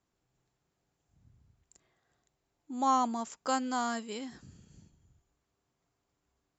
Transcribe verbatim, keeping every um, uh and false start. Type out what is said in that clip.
мама в канаве